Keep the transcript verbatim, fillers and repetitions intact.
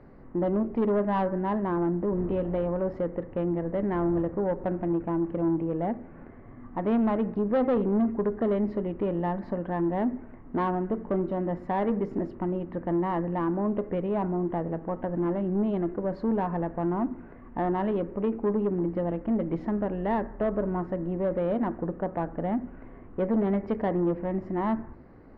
இந்த நூற்றி இருபதாவது நாள் நான் வந்து உண்டியலில் எவ்வளோ சேர்த்துருக்கேங்கிறத நான் உங்களுக்கு ஓப்பன் பண்ணி காமிக்கிறேன் உண்டியலை. அதே மாதிரி கிவ்அவே இன்னும் கொடுக்கலன்னு சொல்லிட்டு எல்லாரும் சொல்கிறாங்க. நான் வந்து கொஞ்சம் அந்த சாரீ பிஸ்னஸ் பண்ணிகிட்டு இருக்கேன்னா அதில் அமௌண்ட்டு பெரிய அமௌண்ட் அதில் போட்டதுனால இன்னும் எனக்கு வசூல் ஆகலை பணம். அதனால் எப்படி கூடிய முடிஞ்ச வரைக்கும் இந்த டிசம்பரில் அக்டோபர் மாதம் கிவ்அவே நான் கொடுக்க பார்க்குறேன். எதுவும் நினச்சிக்காதீங்க ஃப்ரெண்ட்ஸ்னால்